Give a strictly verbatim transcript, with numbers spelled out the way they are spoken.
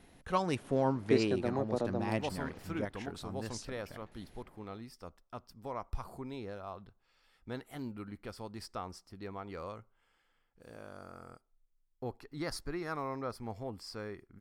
Can only form vague and almost imaginary conjectures on this subject. Förutom också vad som krävs för att bli sportjournalist, att, att vara passionerad men ändå lyckas ha distans till det man gör. Eh, och Jesper är en av de där som har hållit sig